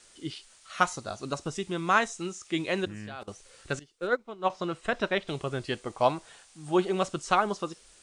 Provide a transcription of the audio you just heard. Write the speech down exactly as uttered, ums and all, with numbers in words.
Ich hasse das. Und das passiert mir meistens gegen Ende hm. des Jahres. Dass ich irgendwann noch so eine fette Rechnung präsentiert bekomme, wo ich irgendwas bezahlen muss, was ich